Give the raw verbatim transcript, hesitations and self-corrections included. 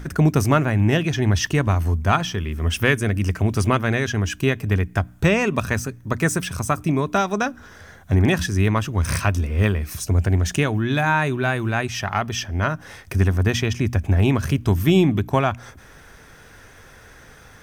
את כמות הזמן והאנרגיה שאני משקיע בעבודה שלי, ומשווה את זה נגיד לכמות הזמן והאנרגיה שאני משקיע כדי לטפל בכסף, בכסף שחסכתי מאותה עבודה, אני מניח שזה יהיה משהו כמו אחד לאלף. זאת אומרת, אני משקיע אולי, אולי, אולי שעה בשנה, כדי לוודא שיש לי את התנאים הכי טובים בכל ה...